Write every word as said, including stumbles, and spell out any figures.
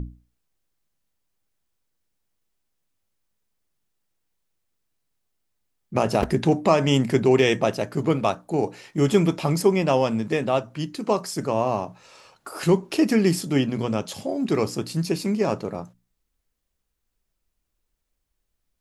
맞아. 그 도파민 그 노래 맞아. 그건 맞고 요즘 그 방송에 나왔는데 나 비트박스가 그렇게 들릴 수도 있는 거나 처음 들었어. 진짜 신기하더라.